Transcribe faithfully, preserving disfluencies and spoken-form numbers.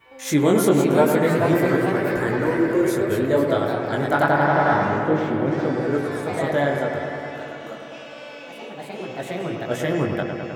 शिवण समुद्रा कडेन ही थंड उदक सकयल देंवता आनी ताका तो शिवण समुद्र कसो तयार जाता अशेंय म्हणटात